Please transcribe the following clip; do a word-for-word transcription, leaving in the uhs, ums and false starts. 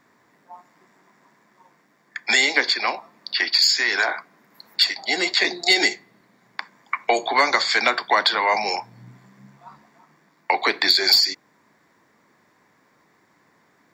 naye nga kino kyekiseera kyennyini kyennyini okuba nga ffenna tukwatira wamu okweddiza ensi